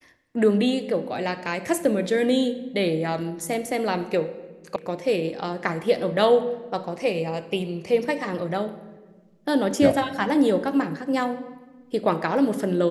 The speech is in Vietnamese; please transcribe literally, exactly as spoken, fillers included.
đường đi kiểu gọi là cái customer journey để um, xem xem làm kiểu có, có thể uh, cải thiện ở đâu và có thể uh, tìm thêm khách hàng ở đâu. Nó chia Rồi. ra khá là nhiều các mảng khác nhau. Thì quảng cáo là một phần lớn